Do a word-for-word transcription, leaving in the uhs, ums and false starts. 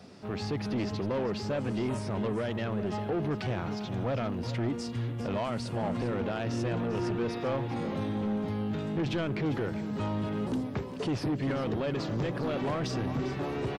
For sixties to lower seventies, although right now it is overcast and wet on the streets of our small paradise, San Luis Obispo. Here's John Cougar. K C P R, the latest from Nicolette Larson.